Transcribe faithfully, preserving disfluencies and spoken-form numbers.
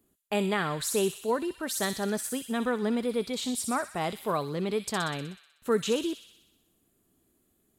And now save forty percent on the Sleep Number limited edition smart bed for a limited time. For J D